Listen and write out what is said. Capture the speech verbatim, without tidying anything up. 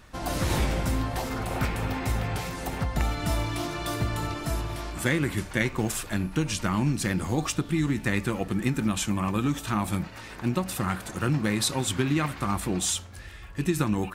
Veilige take-off en touchdown zijn de hoogste prioriteiten op een internationale luchthaven. En dat vraagt runways als biljarttafels. Het is dan ook